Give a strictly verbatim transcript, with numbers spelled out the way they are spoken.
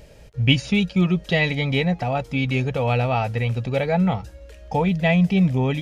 බිස්වීක් YouTube channel එකෙන් ගෙන තවත් වීඩියෝ එකකට ඔයාලව ආදරෙන් එකතු කරගන්නවා. Covid nineteen goalie